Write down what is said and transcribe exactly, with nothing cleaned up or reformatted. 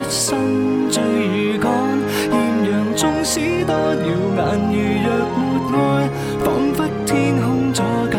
生最如趕，豔陽縱使多耀眼，如若沒愛，彷彿天空阻隔。